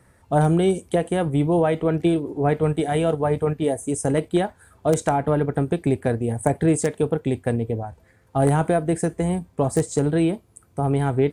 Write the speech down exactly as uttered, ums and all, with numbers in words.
और हमने क्या किया, Vivo Y twenty, Y twenty I और वाई ट्वेंटी एस ये सेलेक्ट किया और स्टार्ट वाले बटन पे क्लिक कर दिया फैक्ट्री रीसेट के ऊपर क्लिक करने के बाद। और यहाँ पे आप देख सकते हैं प्रोसेस चल रही है, तो हम यहाँ वेट